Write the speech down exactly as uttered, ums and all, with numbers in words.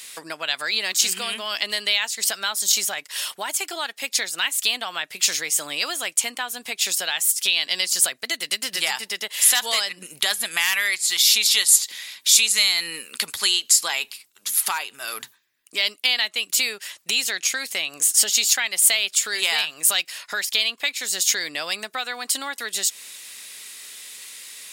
or no, whatever, you know, and she's mm-hmm. going, going, and then they ask her something else, and she's like, well, I take a lot of pictures, and I scanned all my pictures recently. It was like ten thousand pictures that I scanned, and it's just like, yeah. stuff well, that doesn't matter. It's just, she's just, she's in complete, like, fight mode. Yeah, and, and I think, too, these are true things. So she's trying to say true yeah. things. Like, her scanning pictures is true. Knowing the brother went to Northridge is